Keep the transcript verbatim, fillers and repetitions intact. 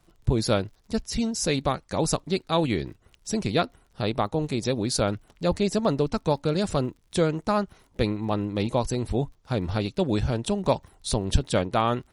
賠償一千四百九十億歐元。星期一喺白宮記者會上，有記者問到德國嘅呢一份賬單，並問美國政府係唔係亦都會向中國送出賬單。